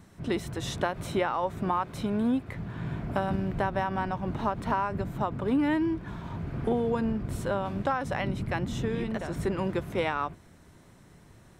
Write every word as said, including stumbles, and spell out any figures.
Die Stadt hier auf Martinique. Ähm, da werden wir noch ein paar Tage verbringen und ähm, da ist eigentlich ganz schön. Also es sind ungefähr